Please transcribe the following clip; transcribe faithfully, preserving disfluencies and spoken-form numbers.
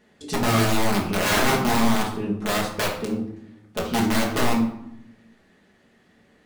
To know anyone that I don't know has been prospecting, but he's not going